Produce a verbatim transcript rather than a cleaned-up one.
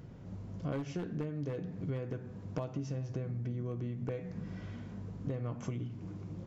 I assured them that where the party sends them we will be back them up fully